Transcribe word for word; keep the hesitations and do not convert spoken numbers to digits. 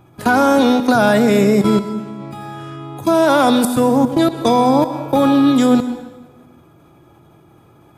ทางไกลความสุขยังอบอุ่นอยู่